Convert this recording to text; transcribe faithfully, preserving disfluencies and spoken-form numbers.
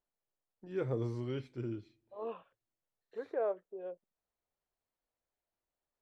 Ja, das ist richtig. Oh, Glück gehabt hier.